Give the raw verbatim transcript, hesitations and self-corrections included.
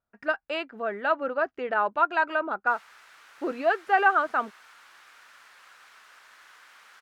शाळेंतलो एक व्हडलो भुरगो तिडावपाक लागलो म्हाका. फुर्योज जालों हांव सामको.